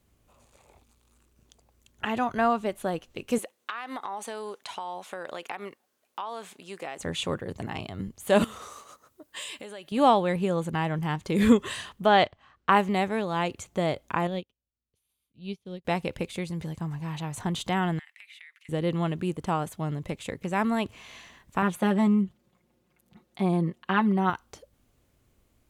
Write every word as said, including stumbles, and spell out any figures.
I don't know if it's like, because I'm also tall for, like, I'm, all of you guys are shorter than I am. So it's like, you all wear heels and I don't have to. But I've never liked that. I, like, used to look back at pictures and be like, oh my gosh, I was hunched down in that picture because I didn't want to be the tallest one in the picture. Because I'm like five seven and I'm not